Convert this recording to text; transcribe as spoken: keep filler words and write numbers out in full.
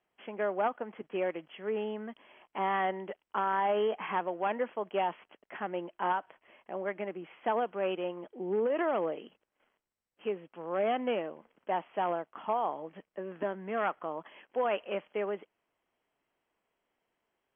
Singer. Welcome to Dare to Dream. And I have a wonderful guest coming up, and we're going to be celebrating literally his brand new bestseller called The Miracle. Boy, if there was